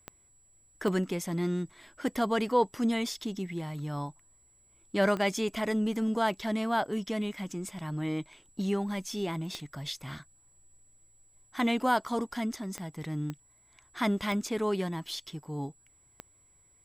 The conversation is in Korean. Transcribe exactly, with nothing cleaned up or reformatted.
그분께서는 흩어버리고 분열시키기 위하여 여러 가지 다른 믿음과 견해와 의견을 가진 사람을 이용하지 않으실 것이다. 하늘과 거룩한 천사들은 한 단체로 연합시키고